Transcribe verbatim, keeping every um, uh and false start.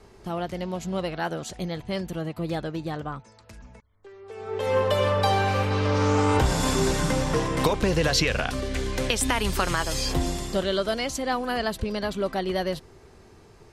Ahora tenemos nueve grados en el centro de Collado Villalba. COPE de la Sierra. Estar informado. Torrelodones era una de las primeras localidades